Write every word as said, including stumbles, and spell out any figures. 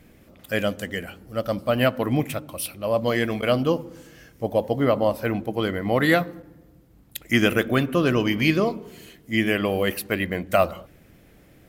en Antequera. Una campaña por muchas cosas. La vamos a ir enumerando poco a poco y vamos a hacer un poco de memoria y de recuento de lo vivido y de lo experimentado.